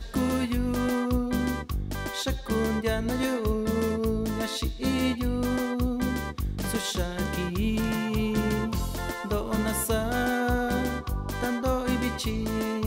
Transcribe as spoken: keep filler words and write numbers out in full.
kuyu shakun ya no yu yashi yu sushaki do nasa tando ibichi